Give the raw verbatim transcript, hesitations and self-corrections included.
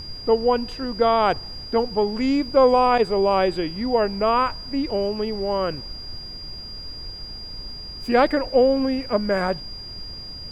the one true God. Don't believe the lies, Eliza. You are not the only one. See, I can only imagine